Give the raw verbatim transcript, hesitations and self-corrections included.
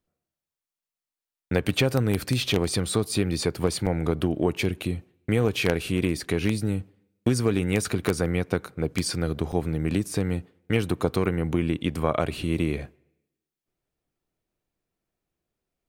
Напечатанные в тысяча восемьсот семьдесят восьмом году очерки «Мелочи архиерейской жизни» вызвали несколько заметок, написанных духовными лицами, между которыми были и два архиерея.